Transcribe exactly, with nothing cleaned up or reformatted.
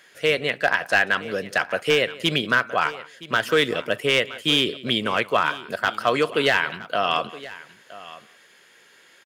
ประเทศเนี่ยก็อาจจะนำเงินจากประเทศที่มีมากกว่ามาช่วยเหลือประเทศที่มีน้อยกว่านะครับเขายกตัวอย่าง